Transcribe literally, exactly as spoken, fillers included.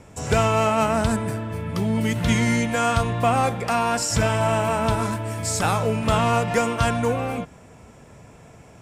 Dan ngumiti na ang pag-asa sa umagang anong